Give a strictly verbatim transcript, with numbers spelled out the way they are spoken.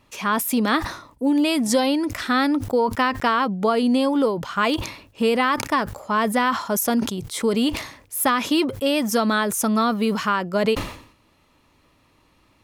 छयासीमा उनले जैन खान कोकाका बैनेउलो भाइ हेरातका ख्वाजा हसनकी छोरी साहिब ए जमालसँग विवाह गरे।